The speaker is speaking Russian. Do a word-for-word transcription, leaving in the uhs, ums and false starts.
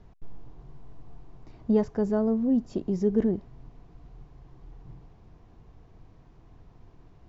Я сказала выйти из игры